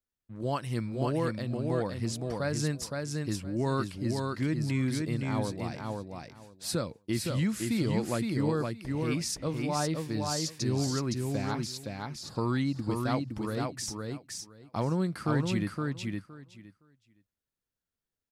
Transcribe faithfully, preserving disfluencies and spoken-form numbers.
want him want more him and more, more. His, more. presence, his presence, his work, his, his work, good his news, good in, news our in our life. So, if so, you feel if you like feel your like your pace of pace life of is life still is really still fast, really fast, hurried, hurried without breaks, without breaks, I want to encourage, I want to you, encourage to, you to